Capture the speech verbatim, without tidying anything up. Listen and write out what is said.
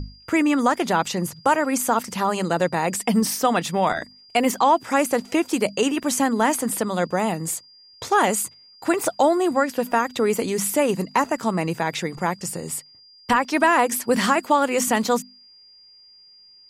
premium luggage options, buttery soft Italian leather bags, and so much more. And is all priced at fifty to eighty percent less than similar brands. Plus, Quince only works with factories that use safe and ethical manufacturing practices. Pack your bags with high-quality essentials.